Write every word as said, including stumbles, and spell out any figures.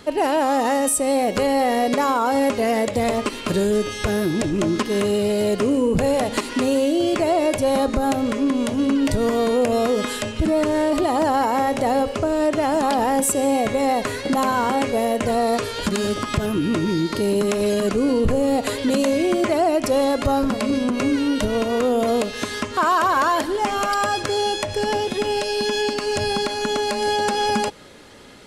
रसर Narad हृत्पंक Rooh Neeraj बंधो Prahlad परसर Narad हृत्पंक Rooh Neeraj बंधो आह्लाद